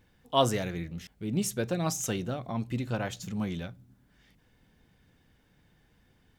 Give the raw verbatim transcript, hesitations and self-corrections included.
az yer verilmiş ve nispeten az sayıda ampirik araştırmayla